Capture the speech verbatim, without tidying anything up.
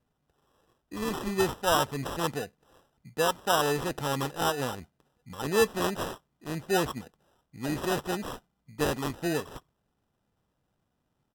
The issue is far from simple, but follows a common outline. Minor offense, enforcement. Resistance, deadly force.